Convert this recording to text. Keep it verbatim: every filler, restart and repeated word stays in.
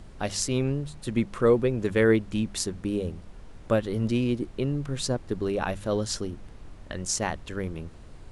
I seemed to be probing the very deeps of being, but indeed imperceptibly I fell asleep and sat dreaming.